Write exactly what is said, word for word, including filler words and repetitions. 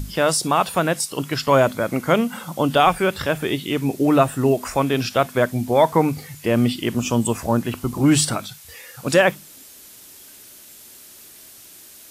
smart vernetzt und gesteuert werden können, und dafür treffe ich eben Olaf Log von den Stadtwerken Borkum, der mich eben schon so freundlich begrüßt hat. Und der